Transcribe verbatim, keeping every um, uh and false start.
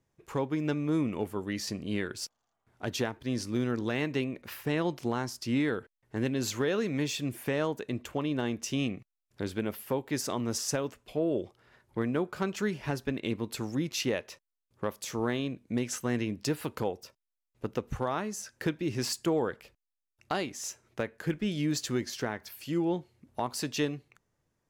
probing the moon over recent years. A Japanese lunar landing failed last year, and an Israeli mission failed in twenty nineteen. There's been a focus on the South Pole, where no country has been able to reach yet. Rough terrain makes landing difficult, but the prize could be historic. Ice that could be used to extract fuel, oxygen,